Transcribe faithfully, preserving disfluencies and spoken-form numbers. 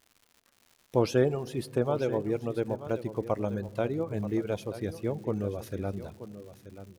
Poseen un sistema de gobierno democrático parlamentario en libre asociación con Nueva Zelanda.